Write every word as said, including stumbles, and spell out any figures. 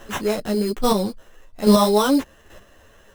Yet a new poem, and law one.